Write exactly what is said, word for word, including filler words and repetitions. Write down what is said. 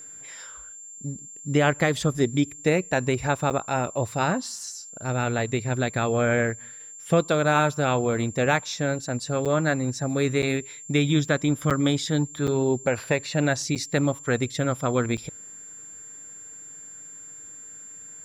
the archives of the big tech that they have uh, of us, about like they have like our photographs, our interactions, and so on. And in some way, they they use that information to perfection a system of prediction of our behavior.